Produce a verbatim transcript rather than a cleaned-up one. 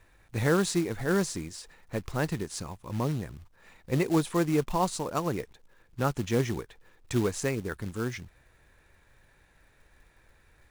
The heresy of heresies had planted itself among them, and it was for the Apostle Eliot, not the Jesuit, to essay their conversion.